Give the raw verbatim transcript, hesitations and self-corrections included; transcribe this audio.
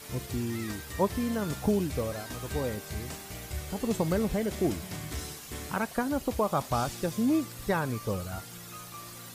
ότι ό,τι είναι cool τώρα, να το πω έτσι, κάποτε στο μέλλον θα είναι cool. Άρα κάνε αυτό που αγαπάς και ας μην πιάνει τώρα.